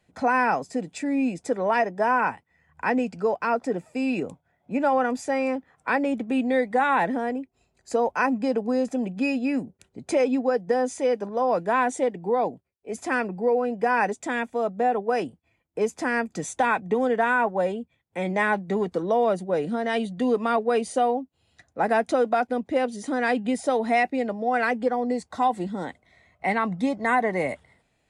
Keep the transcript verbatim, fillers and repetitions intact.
clouds, to the trees, to the light of God. I need to go out to the field. You know what I'm saying? I need to be near God, honey, so I can get the wisdom to give you, to tell you what thus said the Lord. God said to grow. It's time to grow in God. It's time for a better way. It's time to stop doing it our way and now do it the Lord's way. Honey, I used to do it my way. So like I told you about them Pepsis, honey, I get so happy in the morning. I get on this coffee hunt and I'm getting out of that.